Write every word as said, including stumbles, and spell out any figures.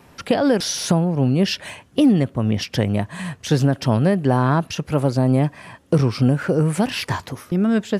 ale są również inne pomieszczenia przeznaczone dla przeprowadzania różnych warsztatów. Nie mamy